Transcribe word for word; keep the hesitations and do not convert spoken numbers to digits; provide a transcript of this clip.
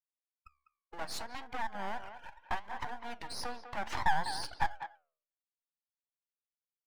La semaine dernière, un ouvrier de Ceita France a